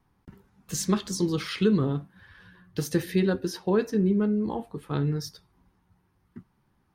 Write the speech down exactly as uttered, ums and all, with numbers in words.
Das macht es umso schlimmer, dass der Fehler bis heute niemandem aufgefallen ist.